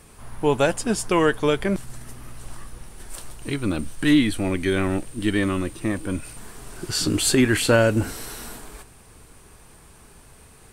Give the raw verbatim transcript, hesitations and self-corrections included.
Well, that's historic looking. Even the bees want to get on, get in on the camping. Some cedar side.